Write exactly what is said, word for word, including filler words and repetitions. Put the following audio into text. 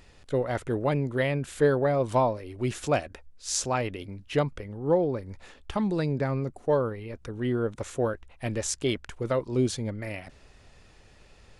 So after one grand farewell volley, we fled, sliding, jumping, rolling, tumbling down the quarry at the rear of the fort, and escaped without losing a man.